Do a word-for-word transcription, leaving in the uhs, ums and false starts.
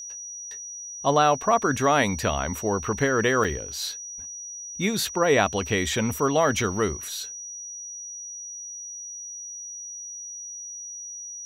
Allow proper drying time for prepared areas. Use spray application for larger roofs.